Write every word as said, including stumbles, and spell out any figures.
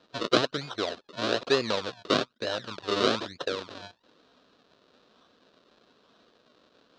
The bathroom door, and after a moment dropped down into the landing territory.